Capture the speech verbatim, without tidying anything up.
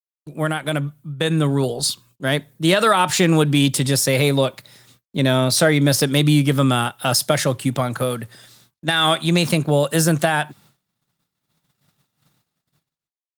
we're not going to bend the rules, right? The other option would be to just say, hey, look, you know, sorry you missed it. Maybe you give them a, a special coupon code. Now, you may think, well, isn't that